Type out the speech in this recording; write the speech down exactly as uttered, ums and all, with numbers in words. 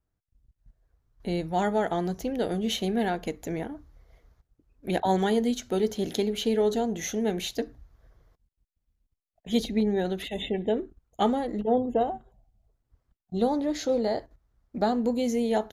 E, var var, anlatayım da önce şeyi merak ettim ya. Ya Almanya'da hiç böyle tehlikeli bir şehir olacağını düşünmemiştim. Hiç bilmiyordum, şaşırdım. Ama Londra, Londra şöyle, ben bu geziyi yaptım.